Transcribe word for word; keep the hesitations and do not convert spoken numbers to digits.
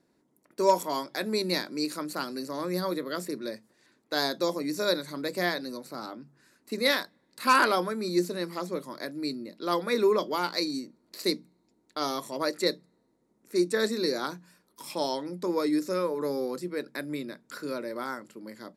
ตัวของแอดมินเนี่ยมีคำสั่งหนึ่ง สอง สาม สี่ ห้า หก เจ็ด แปด เก้า สิบเลยแต่ตัวของ user เนี่ยทำได้แค่หนึ่ง สอง สามทีเนี้ยถ้าเราไม่มี username password ของแอดมินเนี่ยเราไม่รู้หรอกว่าไอ้สิบเอ่อขออภัยเจ็ดฟีเจอร์ที่เหลือของตัว user role ที่เป็นแอดมินอ่ะคืออะไรบ้างถูกไหมครับ